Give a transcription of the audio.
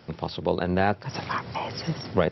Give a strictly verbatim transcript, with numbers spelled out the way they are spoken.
possible, and that that's a lot of faces. Right.